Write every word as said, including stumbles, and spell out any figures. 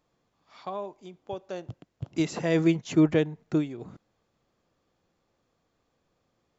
How important is having children to you?